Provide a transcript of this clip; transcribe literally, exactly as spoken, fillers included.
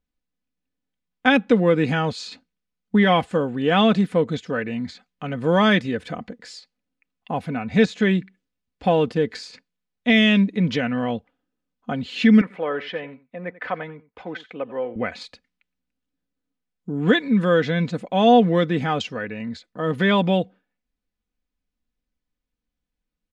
At The Worthy House, we offer reality-focused writings on a variety of topics, often on history, politics, and, in general, on human flourishing in the coming post-liberal West. Written versions of all Worthy House writings are available